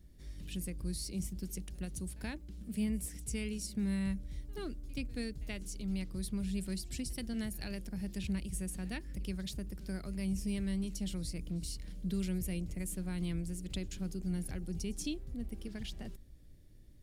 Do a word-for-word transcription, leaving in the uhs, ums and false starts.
przez jakąś instytucję czy placówkę, więc chcieliśmy no, jakby dać im jakąś możliwość przyjścia do nas, ale trochę też na ich zasadach. Takie warsztaty, które organizujemy, nie cieszą się jakimś dużym zainteresowaniem. Zazwyczaj przychodzą do nas albo dzieci na takie warsztaty,